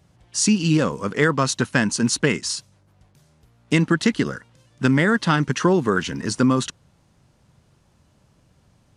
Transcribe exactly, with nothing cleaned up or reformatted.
C E O of Airbus Defence and Space. In particular, the Maritime Patrol version is the most